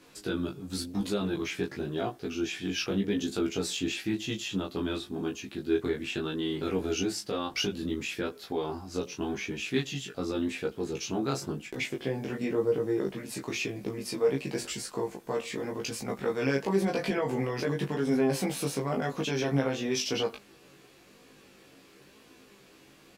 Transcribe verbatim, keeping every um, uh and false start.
System wzbudzany oświetlenia, także ścieżka nie będzie cały czas się świecić, natomiast w momencie, kiedy pojawi się na niej rowerzysta, przed nim światła zaczną się świecić, a za nim światła zaczną gasnąć. Oświetlenie drogi rowerowej od ulicy Kościelnej do ulicy Baryki to jest wszystko w oparciu o nowoczesne oprawy L E D. Powiedzmy takie nowum, no, tego typu rozwiązania są stosowane, chociaż jak na razie jeszcze rzadko.